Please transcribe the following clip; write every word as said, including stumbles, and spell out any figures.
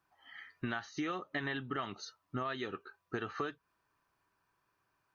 Nació en el Bronx, Nueva York, pero fue